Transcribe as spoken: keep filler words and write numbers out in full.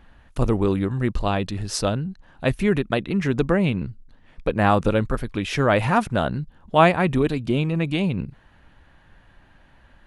Father William replied to his son, "I feared it might injure the brain. But now that I'm perfectly sure I have none, why, I do it again and again."